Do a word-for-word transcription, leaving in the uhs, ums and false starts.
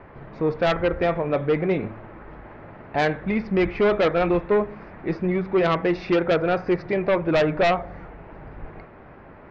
So start करते हैं from the beginning and please make sure कर देना दोस्तों इस न्यूज़ को यहाँ पे शेयर कर देना। सिक्सटीन्थ ऑफ जुलाई का